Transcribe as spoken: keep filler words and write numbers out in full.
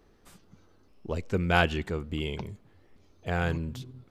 like the magic of being. And